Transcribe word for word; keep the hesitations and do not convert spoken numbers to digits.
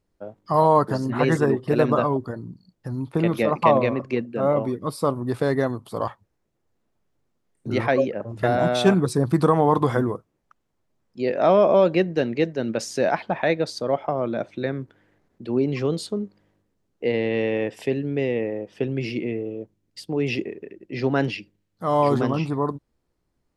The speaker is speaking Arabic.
اه كان حاجة والزلازل زي كده والكلام بقى، ده. وكان كان فيلم كان جا... بصراحة. كان جامد جدا اه اه. بيأثر بجفاية جامد بصراحة. دي اللي حقيقة هو ف كان أكشن بس كان فيه دراما برضه حلوة. ي- اه اه جدا جدا. بس احلى حاجة الصراحة لافلام دوين جونسون، آه فيلم فيلم جي... آه اسمه ايه، جي... جومانجي. اه جومانجي جومانجي برضه